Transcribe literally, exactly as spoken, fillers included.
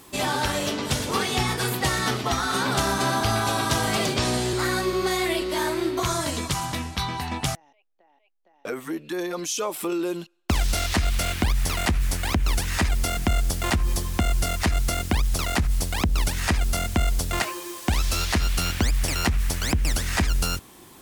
Every day I'm shuffling.